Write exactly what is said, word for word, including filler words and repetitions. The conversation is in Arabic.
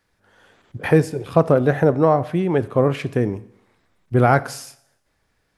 بحيث الخطأ اللي احنا بنقع فيه ما يتكررش تاني. بالعكس،